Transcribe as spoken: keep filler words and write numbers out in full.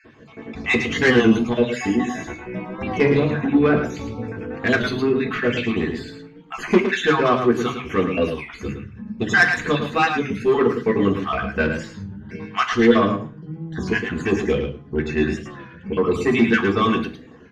anti-trans policies, came up in the U S, absolutely crushing news. Let's kick the show off with something from Ellsworth. The track is called five one four to four one five. That's Montreal to San Francisco, which is, well, the city that was on it